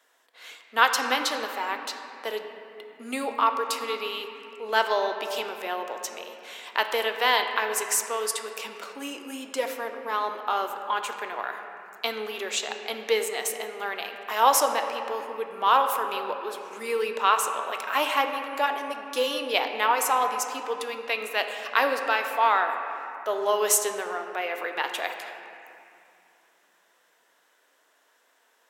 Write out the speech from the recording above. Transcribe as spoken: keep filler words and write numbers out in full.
Not to mention the fact that a new opportunity level became available to me. At that event, I was exposed to a completely different realm of entrepreneur and leadership and business and learning. I also met people who would model for me what was really possible. Like, I hadn't even gotten in the game yet. Now I saw all these people doing things that I was by far the lowest in the room by every metric.